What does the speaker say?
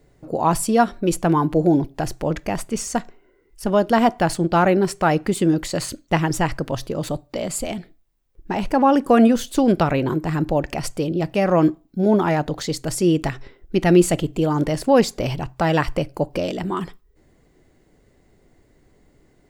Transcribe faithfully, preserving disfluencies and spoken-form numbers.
joku asia, mistä mä oon puhunut tässä podcastissa, sä voit lähettää sun tarinasta tai kysymyksessä tähän sähköpostiosoitteeseen. Mä ehkä valikoin just sun tarinan tähän podcastiin ja kerron mun ajatuksista siitä, mitä missäkin tilanteessa voisi tehdä tai lähteä kokeilemaan.